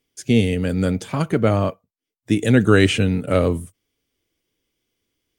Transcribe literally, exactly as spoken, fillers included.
scheme, and then talk about the integration of